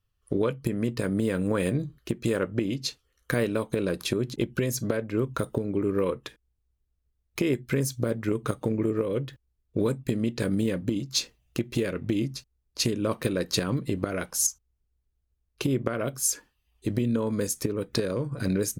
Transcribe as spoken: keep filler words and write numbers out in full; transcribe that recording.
wot pi mita mia angwen ki pyera abic ka iloke lacuc i Prince Badru Kakungulu Road. Ki i Prince Badru Kakungulu Road, wot pi mita mia abic ki pyera abic ci iloke lacam i Barracks. Ki i Barracks, ibino Mestil Hotel and Residences